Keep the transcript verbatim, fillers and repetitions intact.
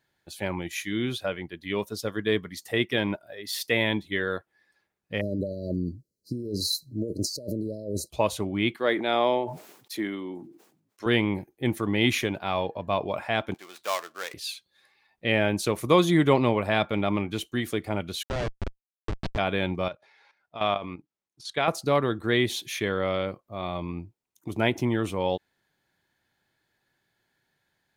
his family's shoes, having to deal with this every day, but he's taken a stand here, and um, he is working seventy hours plus a week right now to bring information out about what happened to his daughter, Grace. And so for those of you who don't know what happened, I'm going to just briefly kind of describe what got in, but um, Scott's daughter, Grace Shera, um, was nineteen years old.